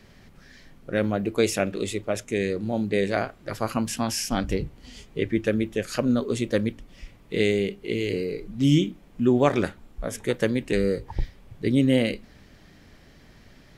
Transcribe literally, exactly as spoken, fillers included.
vraiment di koy sant aussi parce que moom déjà dafa xam sens santé et puis tamit xam na aussi tamit lii lu war la parce que tamit dañu ne